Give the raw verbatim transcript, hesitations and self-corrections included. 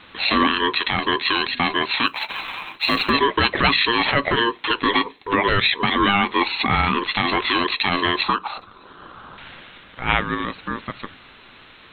Siri in two thousand two, two thousand six. So it's really a great question is how come people didn't realize about this uh, in two thousand two and two thousand six? I really suppose that's a